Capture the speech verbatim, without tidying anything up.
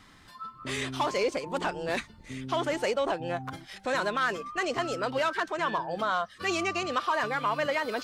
薅谁谁不疼啊？薅谁谁都疼啊！鸵鸟在骂你，那你看你们不要看鸵鸟毛吗？那人家给你们薅两根毛，为了让你们